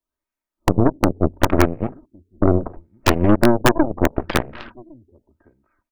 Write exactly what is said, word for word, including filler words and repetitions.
Inkompetenz.